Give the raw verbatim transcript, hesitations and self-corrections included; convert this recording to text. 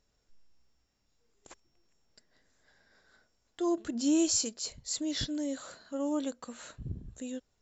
топ десять смешных роликов в ютубе